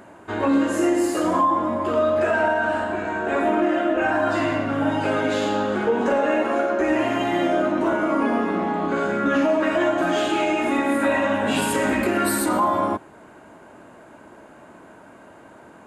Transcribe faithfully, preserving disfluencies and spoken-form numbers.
Quando esse som tocar, eu vou lembrar de nós. Voltarei no tempo, nos momentos que vivemos. Sempre que o som